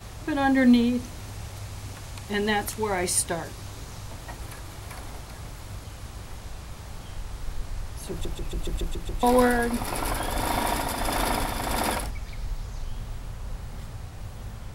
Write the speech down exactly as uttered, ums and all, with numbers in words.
it underneath, and that's where I start. So forward.